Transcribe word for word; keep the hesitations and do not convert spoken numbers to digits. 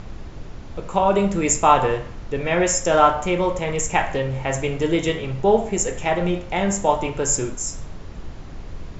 According to his father, the Marist-Stella table tennis captain has been diligent in both his academic and sporting pursuits.